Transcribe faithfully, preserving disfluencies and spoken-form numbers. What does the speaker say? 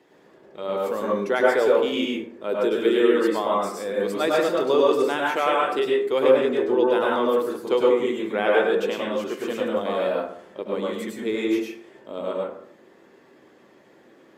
Uh, from DraxLP uh, did a video response, and it was nice enough to load the snapshot. To go ahead and get the world download for Photopia. You can grab it at the channel description of my, uh, of my YouTube page. Uh,